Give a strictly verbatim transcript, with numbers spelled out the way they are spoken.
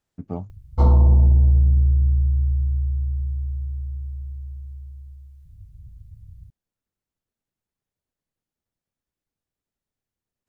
Tipo.